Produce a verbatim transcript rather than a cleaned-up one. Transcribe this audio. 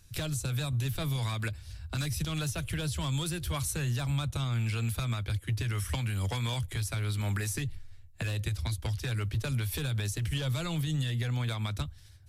Cales s'avère défavorable. Un accident de la circulation à Mozet-Warssay hier matin. Une jeune femme a percuté le flanc d'une remorque, sérieusement blessée. Elle a été transportée à l'hôpital de Fellabès. Et puis à Vallenvigne également hier matin.